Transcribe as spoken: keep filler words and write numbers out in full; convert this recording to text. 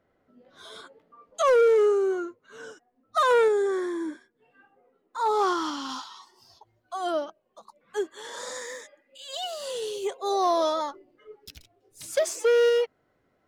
Sissy!